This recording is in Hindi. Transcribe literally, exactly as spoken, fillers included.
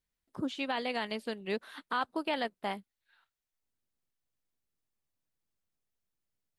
खुशी वाले गाने सुन रही हूँ। आपको क्या लगता है?